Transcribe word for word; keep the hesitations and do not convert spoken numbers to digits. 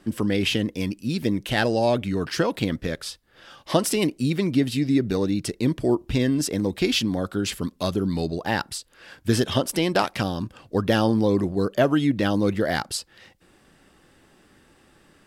information, and even catalog your trail cam pics, HuntStand even gives you the ability to import pins and location markers from other mobile apps. Visit hunt stand dot com or download wherever you download your apps.